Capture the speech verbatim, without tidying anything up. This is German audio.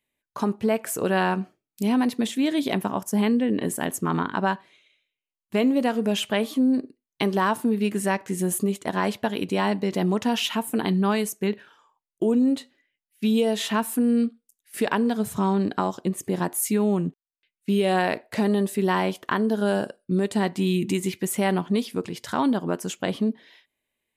komplex oder ja manchmal schwierig einfach auch zu handeln ist als Mama. Aber wenn wir darüber sprechen, entlarven wir, wie gesagt, dieses nicht erreichbare Idealbild der Mutter, schaffen ein neues Bild und wir schaffen für andere Frauen auch Inspiration. Wir können vielleicht andere Mütter, die, die sich bisher noch nicht wirklich trauen, darüber zu sprechen,